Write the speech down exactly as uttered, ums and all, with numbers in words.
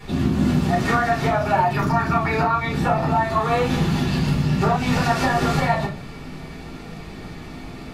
And turn at jet blast. Your personal belongings supplying away. Don't even attempt to catch it.